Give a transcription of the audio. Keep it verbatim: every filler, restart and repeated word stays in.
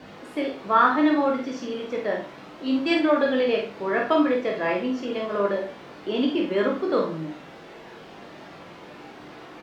വാഹനമോടിച്ച് ശീലിച്ചിട്ട് Indian റോഡുകളിലെ കുഴപ്പം പിടിച്ച driving ശീലങ്ങളോട് എനിക്ക് വെറുപ്പ് തോന്നുന്നു.